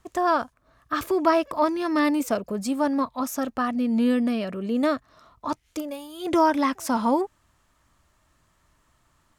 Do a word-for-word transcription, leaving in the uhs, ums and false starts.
त आफूबाहेक अन्य मानिसहरूको जीवनमा असर पार्ने निर्णयहरू लिन अति नै डर लाग्छ हौ।